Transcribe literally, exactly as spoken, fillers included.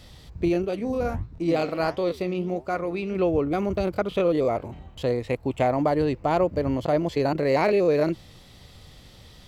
pidiendo ayuda, y al rato ese mismo carro vino y lo volvió a montar en el carro y se lo llevaron. Se, se escucharon varios disparos, pero no sabemos si eran reales o eran